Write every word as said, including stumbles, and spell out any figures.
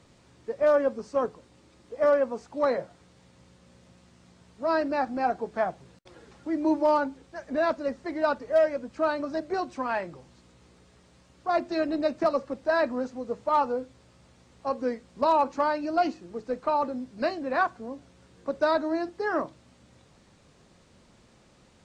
the area of the circle, the area of a square. Rhine mathematical pathways. We move on, and then after they figured out the area of the triangles, they built triangles. Right there, and then they tell us Pythagoras was the father of the law of triangulation, which they called and named it after him, Pythagorean theorem.